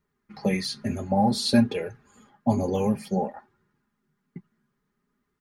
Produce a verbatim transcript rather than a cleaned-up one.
place in the mall's center on the lower floor.